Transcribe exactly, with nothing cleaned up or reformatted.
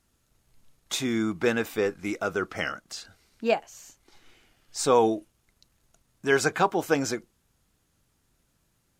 to benefit the other parent. Yes. So there's a couple things that